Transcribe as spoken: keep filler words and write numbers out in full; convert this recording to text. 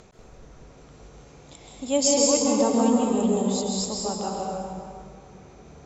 я сегодня домой не вернусь. Слобода.